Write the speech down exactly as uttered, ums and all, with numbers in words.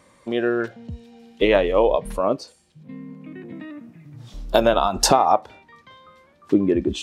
Meter A I O up front. And then on top, we can get a good